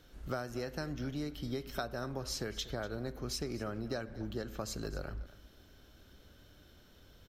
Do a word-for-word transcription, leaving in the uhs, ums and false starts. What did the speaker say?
وضعیتم جوریه که یک قدم با سرچ کردن کس ایرانی در گوگل فاصله دارم.